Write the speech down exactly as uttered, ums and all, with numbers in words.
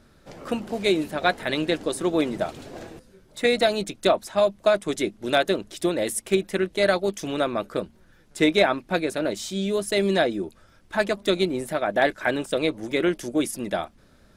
큰 폭의 인사가 단행될 것으로 보입니다. 최 회장이 직접 사업과 조직, 문화 등 기존 에스케이트를 깨라고 주문한 만큼 재계 안팎에서는 씨이오 세미나 이후 파격적인 인사가 날 가능성에 무게를 두고 있습니다.